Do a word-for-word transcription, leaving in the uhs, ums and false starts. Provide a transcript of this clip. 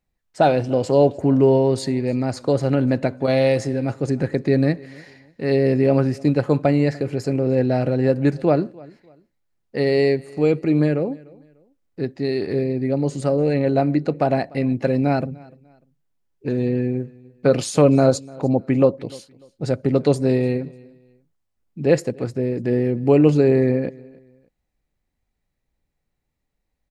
¿sabes? Los óculos y demás cosas, ¿no? El MetaQuest y demás cositas que tiene, eh, digamos, distintas compañías que ofrecen lo de la realidad virtual. Eh, fue primero, eh, ti- eh, digamos, usado en el ámbito para entrenar eh, personas como pilotos, o sea, pilotos de, de este, pues, de, de vuelos de...